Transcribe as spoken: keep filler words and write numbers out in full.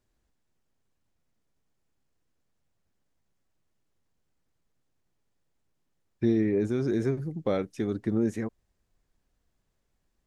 Sí, eso es, eso es un parche, porque uno decía,